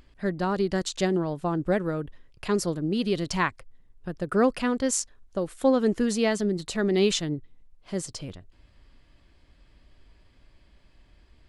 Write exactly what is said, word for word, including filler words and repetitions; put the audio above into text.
Her doughty Dutch general von Brederode counseled immediate attack, but the girl countess, though full of enthusiasm and determination, hesitated.